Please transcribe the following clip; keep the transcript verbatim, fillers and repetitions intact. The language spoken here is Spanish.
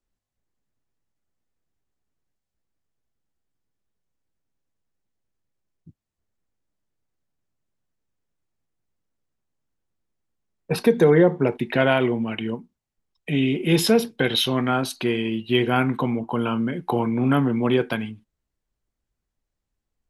Es que te voy a platicar algo, Mario. Eh, esas personas que llegan como con la, me- con una memoria tan